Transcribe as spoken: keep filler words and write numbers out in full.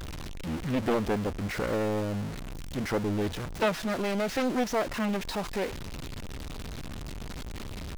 you don't end up in, tr- um, in trouble later. Definitely, and I think with that kind of topic,